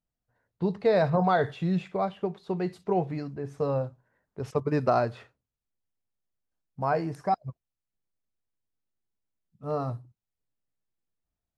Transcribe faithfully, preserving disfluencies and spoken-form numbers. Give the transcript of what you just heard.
Tudo que é ramo artístico, eu acho que eu sou meio desprovido dessa, dessa habilidade. Mas, cara, ah,